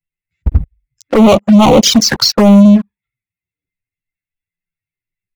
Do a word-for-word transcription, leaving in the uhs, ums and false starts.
что она очень сексуальная.